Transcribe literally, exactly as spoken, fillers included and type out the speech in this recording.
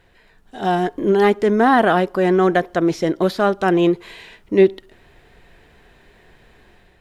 Näiden määräaikojen noudattamisen osalta niin nyt